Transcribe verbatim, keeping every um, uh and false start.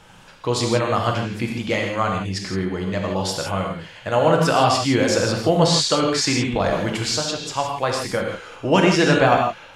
Of course, he went on a one hundred fifty game run in his career where he never lost at home. And I wanted to ask you, as a, as a former Stoke City player, which was such a tough place to go, what is it about